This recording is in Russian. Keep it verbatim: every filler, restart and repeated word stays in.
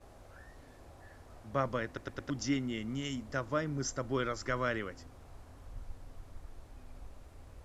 Баба, это худение, ней, давай мы с тобой разговаривать.